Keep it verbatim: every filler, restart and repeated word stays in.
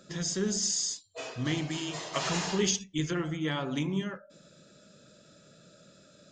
synthesis may be accomplished either via linear